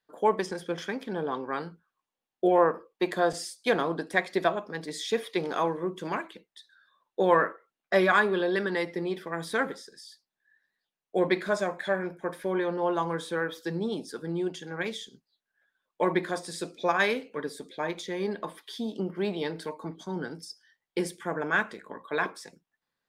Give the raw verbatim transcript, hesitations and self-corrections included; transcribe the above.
core business will shrink in the long run, or because, you know, the tech development is shifting our route to market, or A I will eliminate the need for our services, or because our current portfolio no longer serves the needs of a new generation, or because the supply or the supply chain of key ingredients or components is problematic or collapsing.